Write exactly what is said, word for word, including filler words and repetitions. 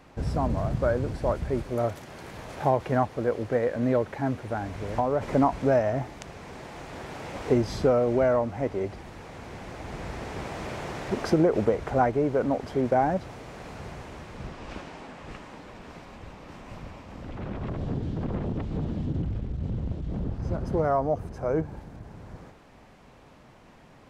The summer, but it looks like people are parking up a little bit and the odd camper van here. I reckon up there is uh, where I'm headed. Looks a little bit claggy, but not too bad. So that's where I'm off to.